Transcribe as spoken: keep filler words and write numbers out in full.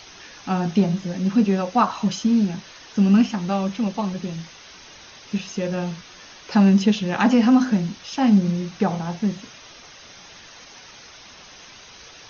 呃点子，你会觉得哇好新颖啊，怎么能想到这么棒的点子？就是觉得他们确实，而且他们很善于表达自己。